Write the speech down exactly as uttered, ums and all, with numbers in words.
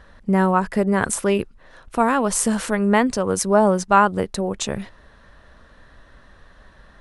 No, I could not sleep, for I was suffering mental as well as bodily torture.